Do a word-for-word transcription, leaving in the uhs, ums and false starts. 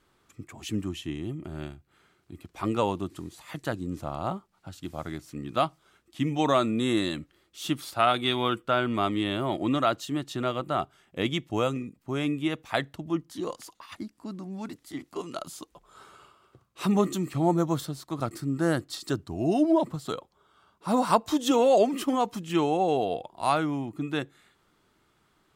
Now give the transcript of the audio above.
좀 조심조심 예. 이렇게 반가워도 좀 살짝 인사하시기 바라겠습니다. 김보라님 십사 개월 딸 맘이에요. 오늘 아침에 지나가다 애기 보행, 보행기에 발톱을 찧어서 아이고 눈물이 찔끔 났어. 한 번쯤 경험해 보셨을 것 같은데 진짜 너무 아팠어요. 아유 아프죠. 엄청 아프죠. 아유 근데